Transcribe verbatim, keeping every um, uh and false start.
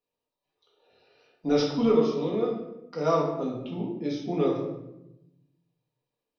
Nascuda a Barcelona, Queralt Antú és una